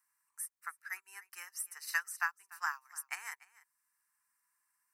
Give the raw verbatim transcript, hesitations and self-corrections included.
From premium gifts to show-stopping flowers and